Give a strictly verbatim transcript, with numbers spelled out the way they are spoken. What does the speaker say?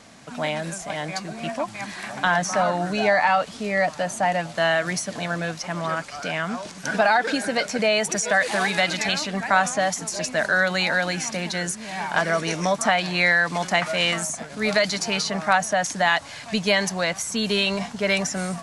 lands and to people. Uh, so we are out here at the site of the recently removed Hemlock Dam. But our piece of it today is to start the revegetation process. It's just the early, early stages. Uh, there will be a multi-year, multi-phase revegetation process that begins with seeding, getting some